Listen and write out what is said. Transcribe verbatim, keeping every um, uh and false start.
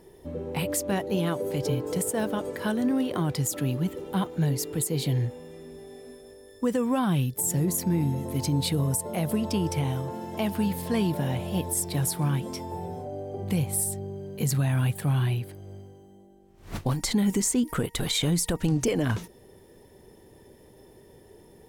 Expertly outfitted to serve up culinary artistry with utmost precision. With a ride so smooth it ensures every detail, every flavour hits just right. This is where I thrive. Want to know the secret to a show-stopping dinner?